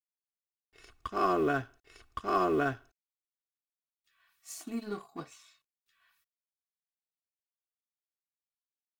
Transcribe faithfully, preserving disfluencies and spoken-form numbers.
Scala, scala. Slilchus.